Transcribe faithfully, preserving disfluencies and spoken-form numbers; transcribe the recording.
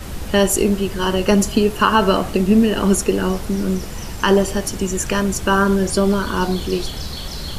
da ist irgendwie gerade ganz viel Farbe auf dem Himmel ausgelaufen und alles hatte dieses ganz warme Sommerabendlicht.